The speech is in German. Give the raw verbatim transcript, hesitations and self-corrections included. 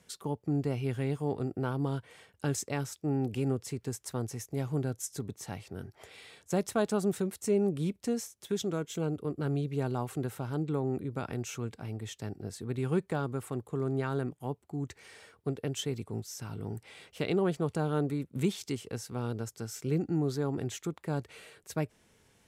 Gruppen der Herero und Nama als ersten Genozid des zwanzigsten Jahrhunderts zu bezeichnen. Seit zweitausendfünfzehn gibt es zwischen Deutschland und Namibia laufende Verhandlungen über ein Schuldeingeständnis, über die Rückgabe von kolonialem Raubgut und Entschädigungszahlungen. Ich erinnere mich noch daran, wie wichtig es war, dass das Lindenmuseum in Stuttgart zwei